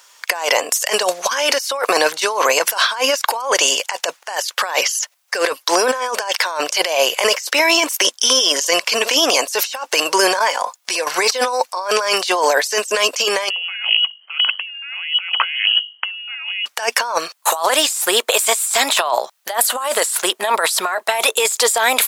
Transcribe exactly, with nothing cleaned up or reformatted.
guidance, and a wide assortment of jewelry of the highest quality at the best price. Go to Blue Nile dot com today and experience the ease and convenience of shopping Blue Nile, the original online jeweler since nineteen ninety. Quality sleep is essential. That's why the Sleep Number Smart Bed is designed